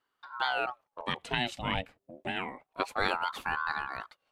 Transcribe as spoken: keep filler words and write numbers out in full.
beer that tastes like beer. It's very much fun.